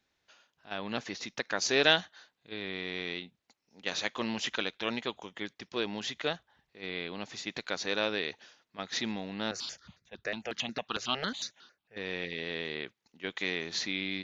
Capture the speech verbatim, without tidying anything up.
a una fiestita casera, eh, ya sea con música electrónica o cualquier tipo de música, eh, una fiestita casera de máximo unas setenta ochenta personas. eh, yo que sí